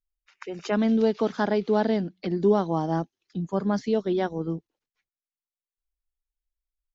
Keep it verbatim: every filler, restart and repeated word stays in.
Pentsamenduek hor jarraitu arren, helduagoa da, informazio gehiago du.